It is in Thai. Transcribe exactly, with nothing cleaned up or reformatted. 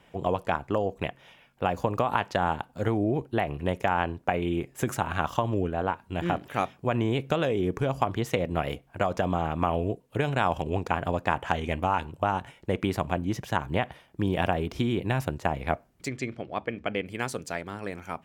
อวกาศโลกเนี่ยหลายคนก็อาจจะรู้แหล่งในการไปศึกษาหาข้อมูลแล้วล่ะนะครับวันนี้ก็เลยเพื่อความพิเศษหน่อยเราจะมาเมาเรื่องราวของวงการอวกาศไทยกันบ้างว่าในปีสองพันยี่สิบสามเนี่ยมีอะไรที่น่าสนใจครับจริงๆผมว่าเป็นประเด็นที่น่าสนใจมากเลยนะครับ